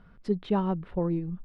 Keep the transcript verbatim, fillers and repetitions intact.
It's a job for you.